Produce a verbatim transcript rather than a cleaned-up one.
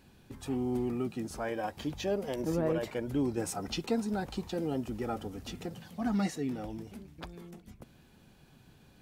to look inside our kitchen and see right. what I can do. There's some chickens in our kitchen. We want to get out of the chicken. What am I saying, Naomi?